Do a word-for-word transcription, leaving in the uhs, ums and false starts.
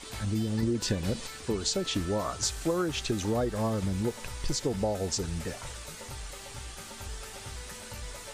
and the young lieutenant, for such he was, flourished his right arm and looked pistol balls in death.